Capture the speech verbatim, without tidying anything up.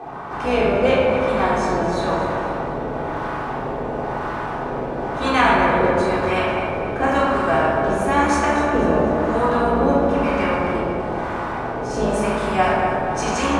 経路で避難しましょう。避難の途中で家族が離散した時の行動を決めておき、親戚や知人